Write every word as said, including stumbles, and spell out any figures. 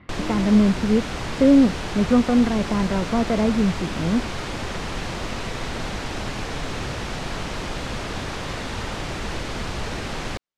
การดำเนินชีวิตซึ่งในช่วงต้นรายการเราก็จะได้ยินเสียง